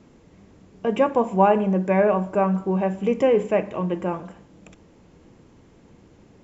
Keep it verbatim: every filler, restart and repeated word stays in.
a drop of wine in a barrel of gunk will have little effect on the gunk